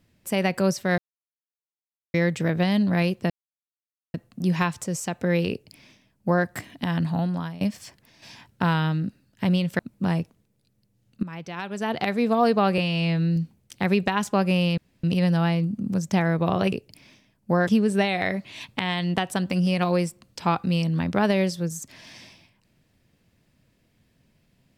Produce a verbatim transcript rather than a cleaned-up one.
say that goes for career driven, right? That you have to separate work and home life. Um, I mean, for like, my dad was at every volleyball game, every basketball game, even though I was terrible, like work, he was there. And that's something he had always taught me and my brothers was